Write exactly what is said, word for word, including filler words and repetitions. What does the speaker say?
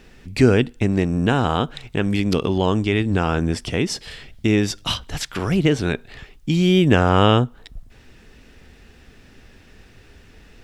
Good. And then na, and I'm using the elongated na in this case, is, oh, that's great, isn't it? I na.